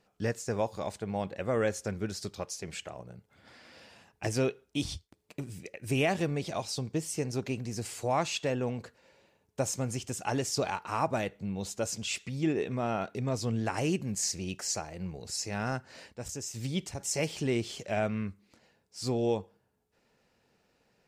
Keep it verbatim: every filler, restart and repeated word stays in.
letzte Woche auf dem Mount Everest, dann würdest du trotzdem staunen. Also ich wehre mich auch so ein bisschen so gegen diese Vorstellung, dass man sich das alles so erarbeiten muss, dass ein Spiel immer immer so ein Leidensweg sein muss, ja, dass das wie tatsächlich ähm, so